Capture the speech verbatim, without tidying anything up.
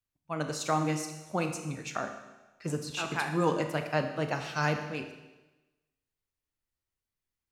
one of the strongest points in your chart because it's a, okay. it's real. It's like a like a high point.